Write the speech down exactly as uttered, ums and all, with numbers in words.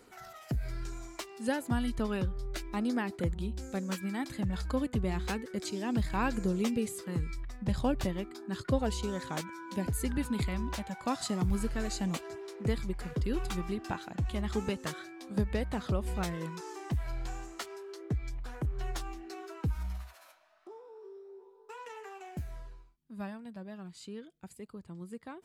זה הזמן להתעורר. אני מעט תדגי, ואני מזמינה אתכם לחקור איתי ביחד את שירי המחאה הגדולים בישראל. בכל פרק נחקור על שיר אחד, ואציג בפניכם את הכוח של המוזיקה לשנות, דרך ביקורתיות ובלי פחד, כי אנחנו בטח, ובטח לא פריירים. והיום נדבר על השיר, הפסיקו את המוזיקה,